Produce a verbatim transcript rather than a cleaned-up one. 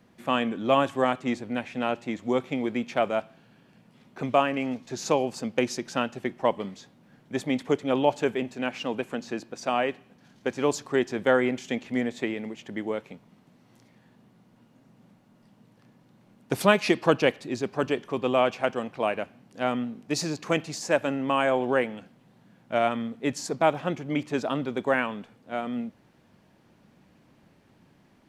We find large varieties of nationalities working with each other, combining to solve some basic scientific problems. This means putting a lot of international differences aside, but it also creates a very interesting community in which to be working. The flagship project is a project called the Large Hadron Collider. Um, this is a twenty-seven mile ring. Um, it's about one hundred meters under the ground. Um,